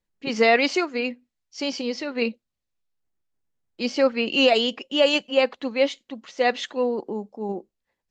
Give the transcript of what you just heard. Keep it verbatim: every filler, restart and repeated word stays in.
Fizeram, isso eu vi. Sim, sim, isso eu vi. Isso eu vi. E aí, e aí e é que tu vês, tu percebes que o, o, que o-